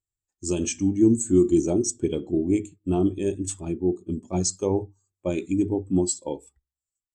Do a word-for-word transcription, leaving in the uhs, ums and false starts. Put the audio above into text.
Sein Studium für Gesangspädagogik nahm er in Freiburg im Breisgau bei Ingeborg Most auf.